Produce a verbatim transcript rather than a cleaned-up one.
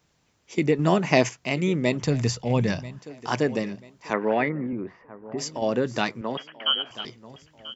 He did not have any mental disorder other than heroin use disorder diagnosed.